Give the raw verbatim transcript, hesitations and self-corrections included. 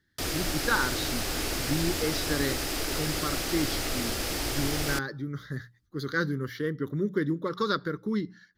rifiutarsi di essere compartecipi di una, di un, in questo caso di uno scempio, comunque di un qualcosa per cui